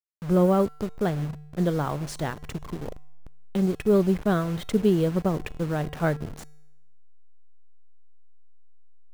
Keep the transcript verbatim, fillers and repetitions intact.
blow out the flame, and allow the staff to cool, and it will be found to be of about the right hardness.